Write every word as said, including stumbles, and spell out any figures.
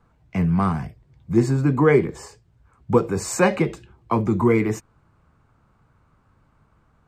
and mine. This is the greatest. But the second of the greatest